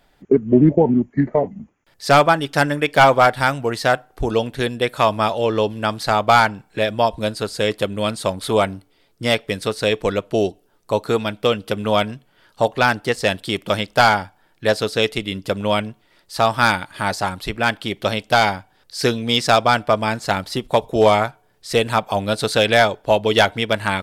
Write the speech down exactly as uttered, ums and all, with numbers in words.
บ่มีความยุติธรรมชาวบ้านอีกท่านนึงได้กล่าวว่าทางบริษัทผู้ลงทุนได้เข้ามาโอลมนําชาวบ้านและมอบเงินสดเสยจํานวนสองส่วนแยกเป็นสดเสยผลปลูกก็คือมันต้นจํานวนหกล้านเจ็ดแสนกีบต่อเฮกตาร์และสดเสยที่ดินจํานวนยี่สิบห้า หา สามสิบล้านกีบต่อเฮกตาร์ซึ่งมีชาวบ้านประมาณสามสิบครอบครัวเซ็นรับเอาเงินสดเสยแล้วพอบ่อยากมีปัญหา